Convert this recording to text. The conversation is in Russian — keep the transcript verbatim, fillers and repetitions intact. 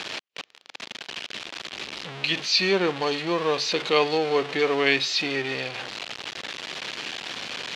гетеры майора соколова первая серия.